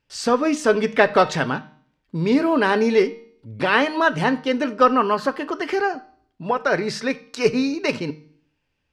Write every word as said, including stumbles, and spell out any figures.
सबै सङ्गीतका कक्षामा मेरो नानीले गायनमा ध्यान केन्द्रित गर्न नसकेको देखेर म त रिसले केही देखिन।